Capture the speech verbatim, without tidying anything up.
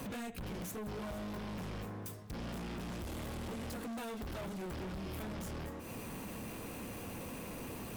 back against the wall. What are you talking about with all your girlfriends?